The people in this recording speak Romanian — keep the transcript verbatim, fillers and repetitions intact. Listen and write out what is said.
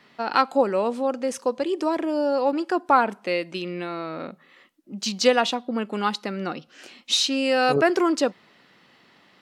acolo vor descoperi doar o mică parte din Gigel așa cum îl cunoaștem noi. Și pentru început